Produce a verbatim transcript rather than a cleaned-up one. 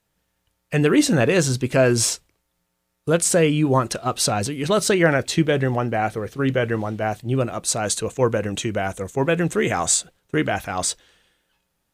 And the reason that is, is because let's say you want to upsize it. Let's say you're in a two bedroom, one bath or a three bedroom, one bath, and you want to upsize to a four bedroom, two bath or a four bedroom, three house, three bath house.